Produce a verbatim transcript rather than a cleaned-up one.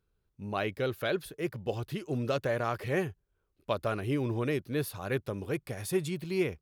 Michael Phelps ایک بہت ہی عمدہ تیراک ہیں۔ پتہ نہیں انہوں نے اتنے سارے تمغے کیسے جیت لیے!